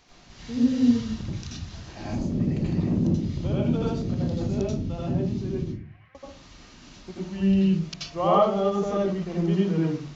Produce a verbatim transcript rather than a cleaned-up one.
Members accept the headset. If we drive the other side, we can meet them.